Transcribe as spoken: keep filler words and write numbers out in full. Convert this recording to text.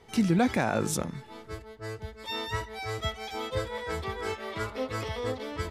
de la case.